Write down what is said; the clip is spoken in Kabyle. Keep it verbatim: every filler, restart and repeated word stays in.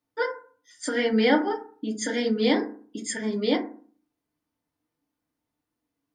Tettɣimiḍ, yettɣimi, yettɣimi.